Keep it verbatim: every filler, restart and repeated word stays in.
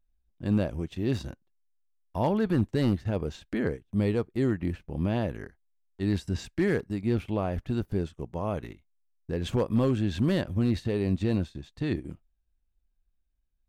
and that which isn't. All living things have a spirit made up irreducible matter. It is the spirit that gives life to the physical body. That is what Moses meant when he said in Genesis two,